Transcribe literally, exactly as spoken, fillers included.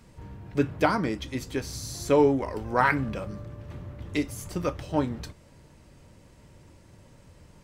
The damage is just so random. It's to the point.